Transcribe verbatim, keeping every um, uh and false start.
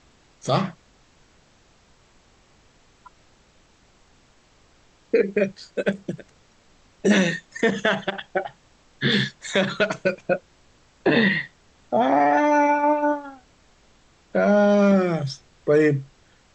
صح؟ آه آه طيب.